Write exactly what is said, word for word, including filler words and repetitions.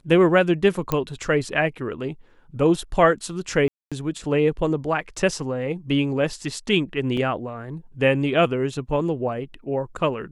They were rather difficult to trace accurately, those parts of the traces which lay upon the black tessellae being less distinct in the outline than the others upon the white or colored.